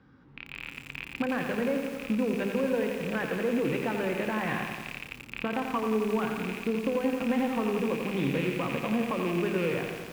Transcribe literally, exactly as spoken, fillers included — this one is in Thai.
มันอาจจะไม่ได้อยู่กันด้วยเลยมันอาจจะไม่ได้อยู่ด้วยกันเลยก็ได้อ่ะแล้วถ้าเขารู้อ่ะคือสู้ให้ไม่ให้เขารู้ดีกว่ากูหนีไปดีกว่าไม่ต้องให้เขารู้ไปเลยอ่ะ